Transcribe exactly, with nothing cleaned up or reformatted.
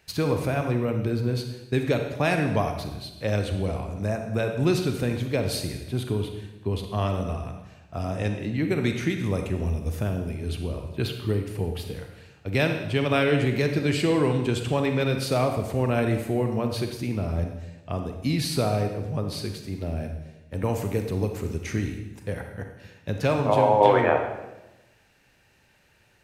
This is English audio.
Still a family-run business. They've got planter boxes as well. And that, that list of things, you've got to see it. It just goes, goes on and on. Uh, and you're going to be treated like you're one of the family as well. Just great folks there. Again, Jim and I urge you to get to the showroom just twenty minutes south of four ninety-four and one sixty-nine on the east side of one sixty-nine. And don't forget to look for the tree there. And tell them, Jim. Oh, Jim, yeah.